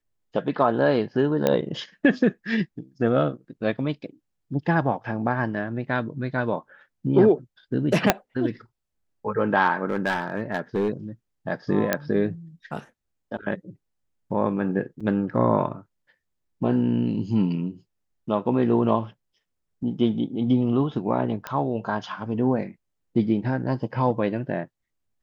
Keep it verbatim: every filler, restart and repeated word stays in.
จับไปก่อนเลยซื้อไปเลยแต่ว่าแต่ก็ไม่ไม่กล้าบอกทางบ้านนะไม่กล้าไม่กล้าบอกเนี่ยอู้ ซื้อไปก่อนซื้อไปก่อนโอโดนด่าโอโดนด่าแอบซื้อแอบอ๋อซื้อแอบซื้อค่ะใช่เพราะว่ามันมันก็มันหืมเราก็ไม่รู้เนาะจริงๆจริงๆรู้สึกว่ายังเข้าวงการช้าไปด้วยจริงๆถ้าน่าจะเข้าไปตั้งแต่